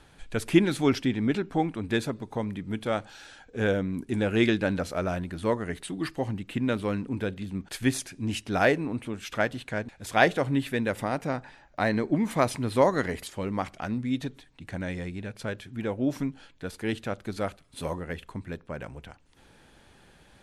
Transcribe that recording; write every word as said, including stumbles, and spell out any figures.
Das Kindeswohl steht im Mittelpunkt und deshalb bekommen die Mütter ähm, in der Regel dann das alleinige Sorgerecht zugesprochen. Die Kinder sollen unter diesem Twist nicht leiden und so Streitigkeiten. Es reicht auch nicht, wenn der Vater eine umfassende Sorgerechtsvollmacht anbietet. Die kann er ja jederzeit widerrufen. Das Gericht hat gesagt, Sorgerecht komplett bei der Mutter.